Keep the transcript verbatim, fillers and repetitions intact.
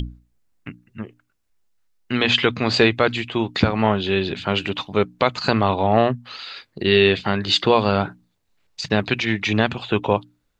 Oui. Mais je le conseille pas du tout, clairement. J'ai, j'ai- enfin, je le trouvais pas très marrant. Et enfin, l'histoire, euh, c'était un peu du, du n'importe quoi.